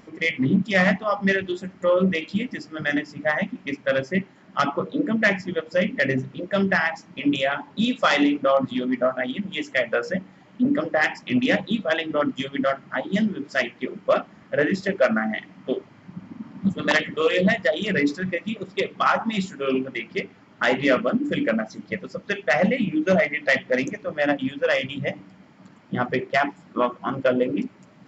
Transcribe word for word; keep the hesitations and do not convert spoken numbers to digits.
Create नहीं किया है तो आप मेरे दूसरे ट्यूटोरियल देखिए जिसमें मैंने सीखा है कि किस तरह से आपको इनकम टैक्स की website that is income tax India E filing dot G O V dot I N, ये इसका एड्रेस है income tax India E filing dot G O V dot I N website के ऊपर register करना है। तो उसमें मेरा ट्यूटोरियल है, जाइए रजिस्टर करिए, उसके बाद में इस ट्यूटोरियल को देखिए आई डी वन फिल करना सीखिए। तो सबसे पहले यूजर आईडी टाइप करेंगे, तो मेरा यूजर आईडी है, यहाँ पे कैप्स लॉक ऑन कर लेंगे